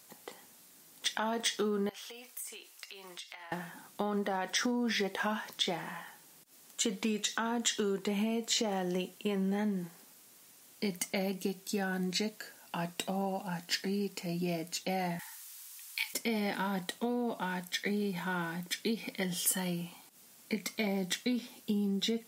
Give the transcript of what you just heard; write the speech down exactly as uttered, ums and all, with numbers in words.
Ach u na lletsit inch e, onda chu jetah ja. Jidich ach u dehe chali inan. It egit yanjik at o atri te yej e. It e at o atri ha trih elsay. It e trih injik